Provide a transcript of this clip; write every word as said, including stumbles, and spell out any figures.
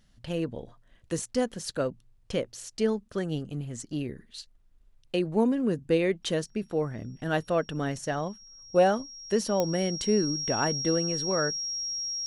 table, the stethoscope tip still clinging in his ears. A woman with bared chest before him, and I thought to myself, well, this old man, too, died doing his work.